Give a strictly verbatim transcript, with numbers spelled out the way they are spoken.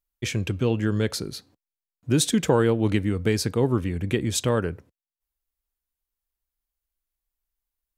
to build your mixes. This tutorial will give you a basic overview to get you started.